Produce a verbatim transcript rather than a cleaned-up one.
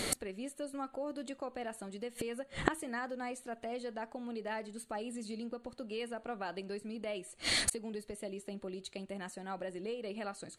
previstas no Acordo de Cooperação de Defesa assinado na Estratégia da Comunidade dos Países de Língua Portuguesa aprovada em dois mil e dez. Segundo o especialista em política internacional brasileira e relações